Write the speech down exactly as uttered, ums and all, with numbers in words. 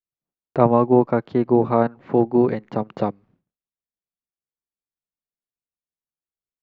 Tamago Kake Gohan, Fugu and Cham Cham.